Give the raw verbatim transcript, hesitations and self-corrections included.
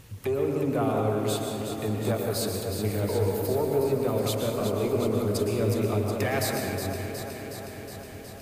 billion dollars in deficit, and we have over four billion dollars spent on illegal immigrants, and he has the audacity